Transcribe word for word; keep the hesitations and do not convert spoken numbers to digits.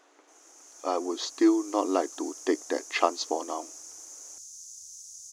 I would still not like to take that chance for now.